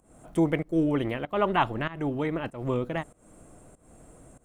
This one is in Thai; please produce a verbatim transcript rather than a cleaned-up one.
จูนเป็นกูอะไรเงี้ยแล้วก็ลองด่าหัวหน้าดูเว้ยมันอาจจะเวิร์กก็ได้